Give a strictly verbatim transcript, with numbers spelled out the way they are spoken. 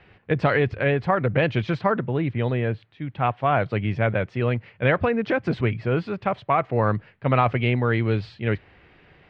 It's hard. It's it's hard to bench. It's just hard to believe he only has two top fives. Like he's had that ceiling, and they're playing the Jets this week, so this is a tough spot for him coming off a game where he was, you know.